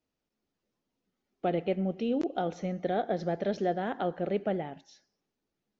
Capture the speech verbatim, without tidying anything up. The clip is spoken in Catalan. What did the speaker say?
Per aquest motiu, el centre es va traslladar al carrer Pallars.